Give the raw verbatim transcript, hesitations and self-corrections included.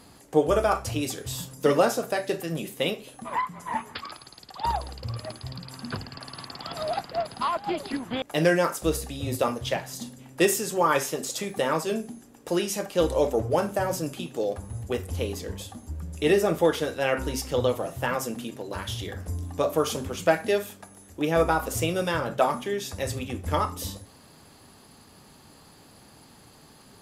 But what about tasers? They're less effective than you think? I'll get you, bitch. And they're not supposed to be used on the chest. This is why since two thousand, police have killed over one thousand people with tasers. It is unfortunate that our police killed over one thousand people last year. But for some perspective, we have about the same amount of doctors as we do cops.